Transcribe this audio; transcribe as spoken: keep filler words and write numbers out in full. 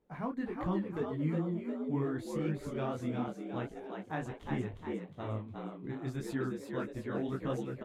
How did it How come did it that come you, you were seeing Fugazi like, like as a kid? As a kid. Um, um, is this your, is this your like, did your older cousin